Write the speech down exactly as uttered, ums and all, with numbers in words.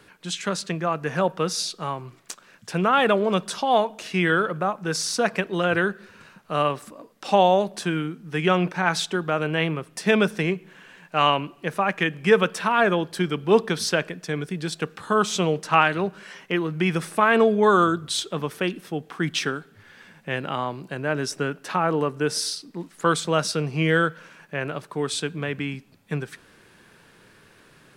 Just trusting God to help us. Um, tonight I want to talk here about this second letter of Paul to the young pastor by the name of Timothy. Um, if I could give a title to the book of Second Timothy, just a personal title, it would be The Final Words of a Faithful Preacher. And um, and that is the title of this first lesson here. And of course, it may be in the future.